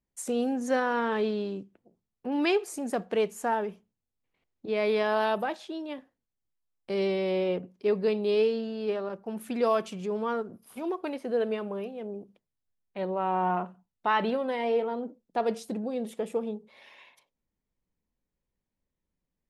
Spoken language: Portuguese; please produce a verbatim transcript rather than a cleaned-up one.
cinza e um meio cinza preto, sabe? E aí ela é baixinha. É, eu ganhei ela como filhote de uma de uma conhecida da minha mãe. A mi- Ela pariu, né? E ela não tava distribuindo os cachorrinhos.